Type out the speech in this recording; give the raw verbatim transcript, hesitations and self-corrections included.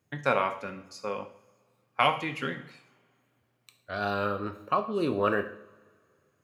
Drink that often. So, how often do you drink? Um, probably one or